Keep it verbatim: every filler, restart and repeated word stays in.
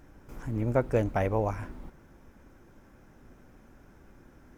อันนี้มันก็เกินไปปะวะ